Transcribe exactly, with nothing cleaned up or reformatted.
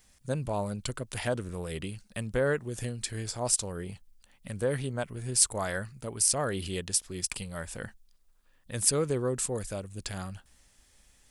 Then Balin took up the head of the lady, and bare it with him to his hostelry, and there he met with his squire, that was sorry he had displeased King Arthur. And so they rode forth out of the town.